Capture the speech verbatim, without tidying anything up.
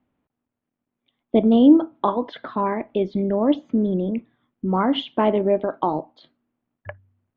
The name Altcar is Norse meaning "marsh by the river Alt".